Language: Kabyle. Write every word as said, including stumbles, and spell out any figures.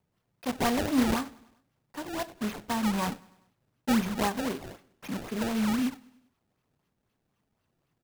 Kepalanya sangat bertanya, menjauh, digelai.